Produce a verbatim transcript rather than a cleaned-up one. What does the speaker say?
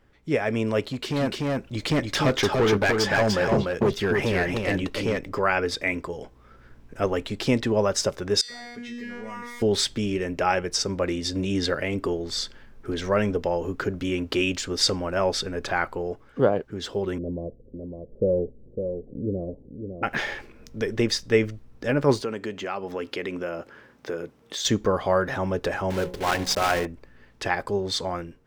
Yeah, I mean, like you can't, you can't, you can't you touch, can't touch a quarterback's, quarterback's helmet, helmet with your with hand, your hand, and you can't and grab his ankle. Uh, like you can't do all that stuff to this guy, but you can run full speed and dive at somebody's knees or ankles who's running the ball, who could be engaged with someone else in a tackle, right? Who's holding them up, them up. So, so you know, you know, I, they, they've they've the N F L's done a good job of like getting the the super hard helmet to helmet blindside tackles on